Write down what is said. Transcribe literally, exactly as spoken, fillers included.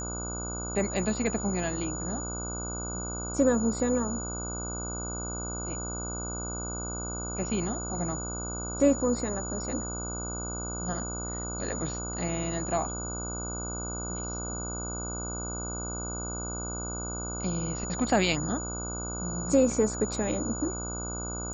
Te, entonces sí que te funciona el link, ¿no? Sí, me funcionó. Sí. Que sí, ¿no? ¿O que no? Sí, funciona, funciona. Ajá. Vale, pues eh, en el trabajo. Listo. Eh, se escucha bien, ¿no? Sí, se escucha bien.